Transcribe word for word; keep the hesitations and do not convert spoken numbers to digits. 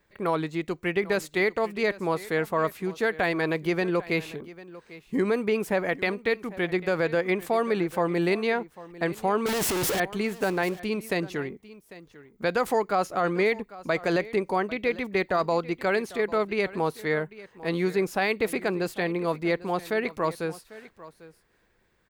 technology to predict the state of the atmosphere for a future time and a given location. Human beings have attempted to predict the weather informally for millennia and formally since at least the nineteenth century. Weather forecasts are made by collecting quantitative data about the current state of the atmosphere and using scientific understanding of the atmospheric process